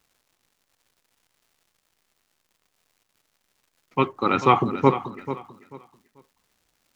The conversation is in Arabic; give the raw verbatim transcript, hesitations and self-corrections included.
فكر يا صاحبي، فكر.